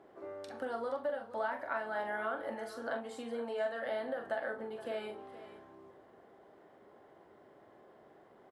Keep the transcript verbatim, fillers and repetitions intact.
I put a little bit of black eyeliner on, and this is, I'm just using the other end of that Urban Decay